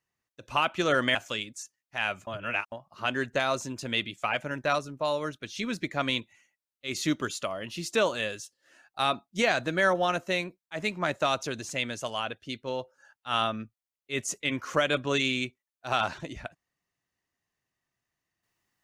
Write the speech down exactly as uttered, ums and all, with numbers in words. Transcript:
the popular athletes have, I don't know, one hundred thousand to maybe five hundred thousand followers, but she was becoming a superstar, and she still is. Um, yeah, the marijuana thing, I think my thoughts are the same as a lot of people. Um, it's incredibly, uh, yeah.